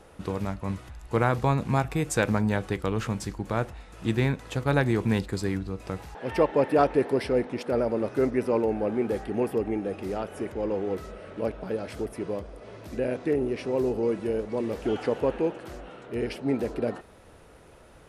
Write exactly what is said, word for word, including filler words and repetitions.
tornákon. Korábban már kétszer megnyerték a Losonci kupát, idén csak a legjobb négy közé jutottak. A csapat játékosaik is tele vannak önbizalommal, mindenki mozog, mindenki játszik valahol nagypályás fociba. De tény is való, hogy vannak jó csapatok, és mindenkinek